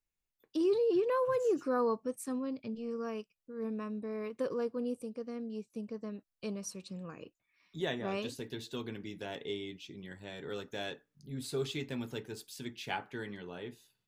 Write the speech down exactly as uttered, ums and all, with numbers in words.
You you know when you grow up with someone and you like remember that like when you think of them, you think of them in a certain light, Yeah, yeah, right? just like there's still going to be that age in your head, or like that you associate them with like the specific chapter in your life.